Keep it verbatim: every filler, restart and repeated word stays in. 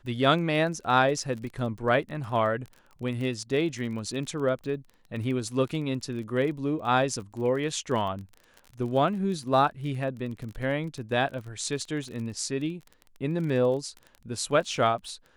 The young man's eyes had become bright and hard when his daydream was interrupted and he was looking into the gray-blue eyes of Gloria Strawn, the one whose lot he had been comparing to that of her sisters in the city, in the mills, the sweatshops,